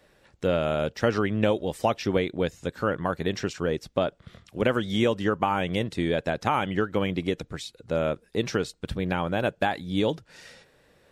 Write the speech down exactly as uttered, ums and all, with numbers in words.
the Treasury note will fluctuate with the current market interest rates, but whatever yield you're buying into at that time, you're going to get the the interest between now and then at that yield.